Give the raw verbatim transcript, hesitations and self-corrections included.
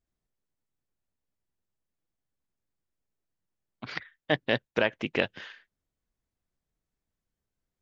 Práctica.